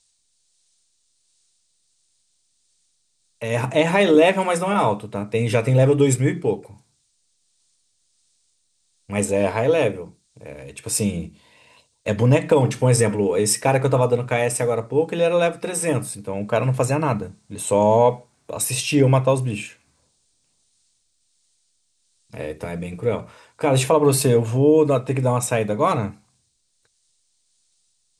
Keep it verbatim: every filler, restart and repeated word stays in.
É, é high level, mas não é alto, tá? Tem, já tem level dois mil e pouco. Mas é high level. É tipo assim, é bonecão. Tipo um exemplo, esse cara que eu tava dando K S agora há pouco, ele era level trezentos. Então o cara não fazia nada. Ele só assistia eu matar os bichos. É, então é bem cruel. Cara, deixa eu falar pra você, eu vou dar- ter que dar uma saída agora.